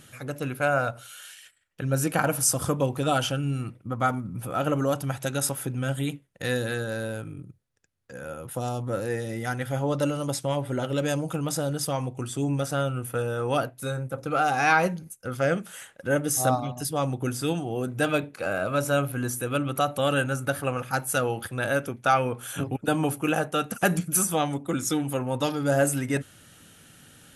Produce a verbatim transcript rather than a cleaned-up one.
الحاجات اللي فيها المزيكا، عارف، الصاخبة وكده، عشان ببقى في أغلب الوقت محتاج أصفي دماغي. آه، آه، ف يعني فهو ده اللي أنا بسمعه في الأغلبية. ممكن مثلا نسمع أم كلثوم مثلا في وقت أنت بتبقى قاعد فاهم، لابس السماعة اه. بتسمع أم كلثوم، وقدامك آه، مثلا في الاستقبال بتاع الطوارئ الناس داخلة من حادثة وخناقات وبتاع و- ودم في كل حتة، وأنت قاعد بتسمع أم كلثوم، فالموضوع بيبقى هزلي جدا.